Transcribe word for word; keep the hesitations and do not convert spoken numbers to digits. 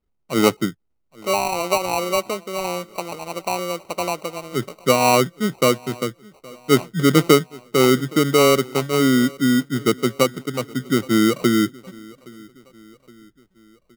Así. Sí, bueno, el beso sí es como la capital del chocolate. Exacto, exacto, exacto. Entonces, yo no sé, estoy diciendo Roxana y, y, y ya te exacto que más que